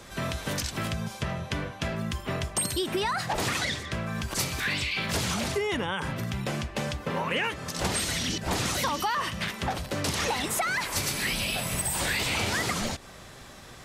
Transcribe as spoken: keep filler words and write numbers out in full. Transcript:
行くよ。痛えな。おりゃそこ連射。